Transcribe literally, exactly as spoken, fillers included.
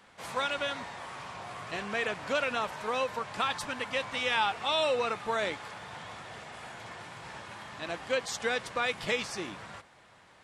In front of him and made a good enough throw for Kotchman to get the out. Oh, what a break. And a good stretch by Casey.